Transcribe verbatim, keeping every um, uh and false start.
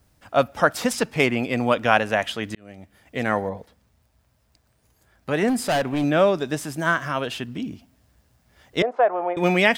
of participating in what God is actually doing in our world. But inside, we know that this is not how it should be. Inside, when we, when we actually